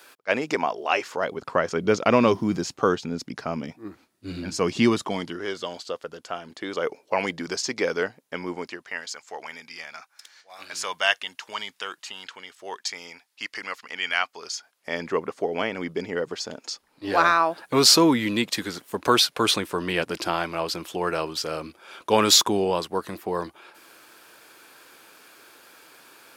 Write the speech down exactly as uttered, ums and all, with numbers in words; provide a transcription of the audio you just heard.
I need to get my life right with Christ. Like, does I don't know who this person is becoming. Mm-hmm. And so he was going through his own stuff at the time too. He's like, why don't we do this together and move with your parents in Fort Wayne, Indiana? Wow. And so back in twenty thirteen, twenty fourteen, he picked me up from Indianapolis and drove to Fort Wayne, and we've been here ever since. Yeah. Wow. It was so unique, too, because for pers- personally for me at the time when I was in Florida, I was um, going to school, I was working for